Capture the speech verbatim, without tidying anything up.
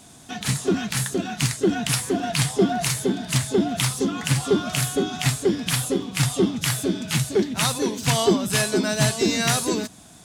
ابو فاضل مددی ابو